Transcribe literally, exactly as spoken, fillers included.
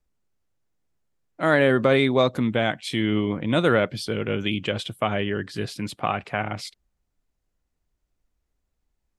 All right, everybody, welcome back to another episode of the Justify Your Existence podcast.